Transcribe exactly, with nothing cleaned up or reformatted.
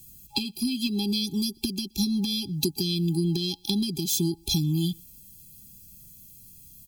ꯑꯩꯈꯣꯏꯒꯤ ꯃꯅꯥꯛ ꯅꯛꯄꯗ ꯐꯝꯕ ꯗꯨꯀꯥꯟꯒꯨꯝꯕ ꯑꯃꯗꯁꯨ ꯐꯪꯏ꯫